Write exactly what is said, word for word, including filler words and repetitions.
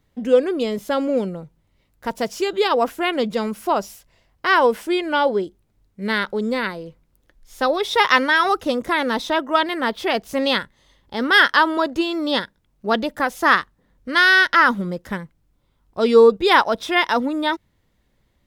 aduonu mmiɛnsa mu no, katakye bi a wɔfrɛ no John Foss a ofiri Norway na onyae. Sɛ wohwɛ anaa wokenkan n'ahyɛgorɔ ne n'atwerɛtene a, ɛma amodin ni a wɔde kasa na ahomeka. Ɔyɛ obi a ɔkyerɛ ahonya